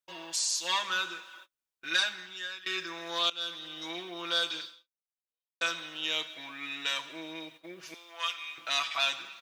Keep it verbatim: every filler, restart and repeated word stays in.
الصمد لم يلد ولم يولد لم يكن له كفوا أحد.